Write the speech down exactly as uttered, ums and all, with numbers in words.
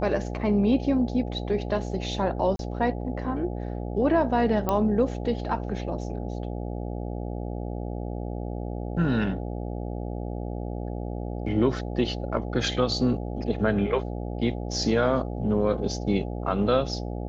weil es kein Medium gibt, durch das sich Schall ausbreiten kann, oder weil der Raum luftdicht abgeschlossen ist? Hm. Luftdicht abgeschlossen. Ich meine, Luft gibt's ja, nur ist die anders.